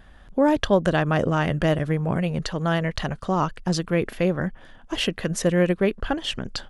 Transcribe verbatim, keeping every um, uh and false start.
Were I told that I might lie in bed every morning until nine or ten o'clock, as a great favour, I should consider it a great punishment.